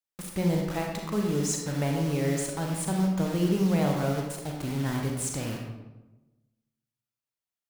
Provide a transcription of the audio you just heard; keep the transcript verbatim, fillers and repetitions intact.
It's been in practical use for many years on some of the leading railroads of the United States.